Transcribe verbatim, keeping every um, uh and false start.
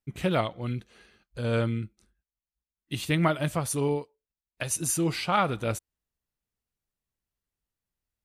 im Keller. Und ähm, ich denke mal einfach so, es ist so schade, dass